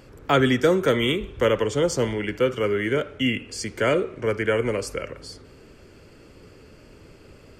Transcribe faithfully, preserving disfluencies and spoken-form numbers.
Habilitar un camí per a persones amb mobilitat reduïda i, si cal, retirar-ne les terres.